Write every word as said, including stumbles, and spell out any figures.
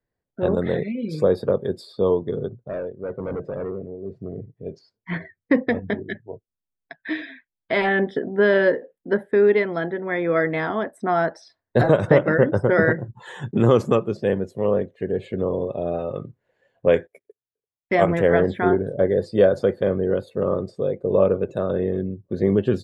and then they Okay. slice it up. It's so good. I recommend it to anyone who listens to me. It's unbelievable. And the the food in London where you are now, it's not as diverse or No, it's not the same. It's more like traditional, um, like family Ontario food, restaurants? I guess. Yeah, it's like family restaurants, like a lot of Italian cuisine, which is